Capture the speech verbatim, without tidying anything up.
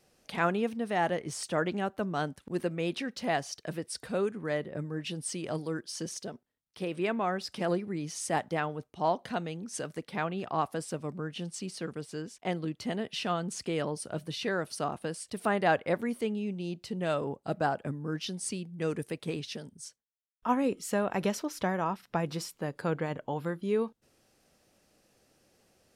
County of Nevada is starting out the month with a major test of its Code Red emergency alert system. K V M R's Kelly Reese sat down with Paul Cummings of the County Office of Emergency Services and Lieutenant Sean Scales of the Sheriff's Office to find out everything you need to know about emergency notifications. All right, so I guess we'll start off by just the Code Red overview.